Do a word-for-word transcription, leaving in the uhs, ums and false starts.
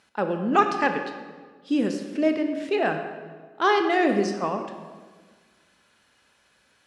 I will not have it. He has fled in fear. I know his heart.